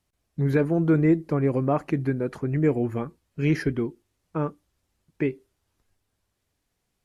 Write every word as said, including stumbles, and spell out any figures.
Nous avons donné dans les remarques de notre numéro vingt, riche d'eau, un p.